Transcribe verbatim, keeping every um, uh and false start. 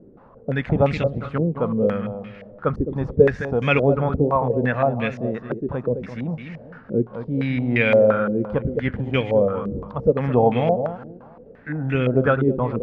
On écrivain de science-fiction, comme euh, comme c'est une espèce euh, malheureusement trop rare en général, mais assez, assez fréquente ici, euh, qui, euh, qui a publié plusieurs, euh, un certain nombre de romans. Le, le dernier étant, je